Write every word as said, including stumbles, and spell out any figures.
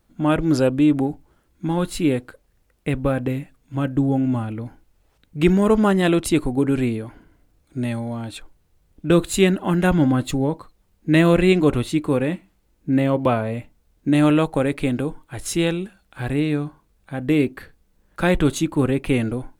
mar mzabibu ma ochiek e bade maduong' malo. Gimoro manyalo tieko godo riyo, ne owacho. Dok chien ondamo machuok, ne oringo to chikore, ne obaye, ne olokore kendo, achiel, ariyo, adek, kae to chikore kendo.